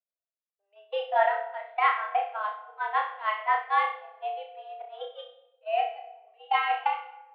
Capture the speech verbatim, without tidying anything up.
मिगी गरम फर्शै आह्ले बाथरूम दा कराए दा घर इन्ने दी मेद नेईं ही। एह् ते पूरी ऐश ऐ!